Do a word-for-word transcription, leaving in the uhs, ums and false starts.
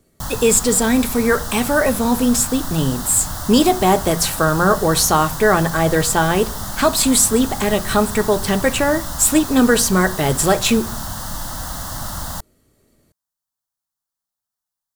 is designed for your ever-evolving sleep needs. Need a bed that's firmer or softer on either side? Helps you sleep at a comfortable temperature? Sleep Number smart beds let you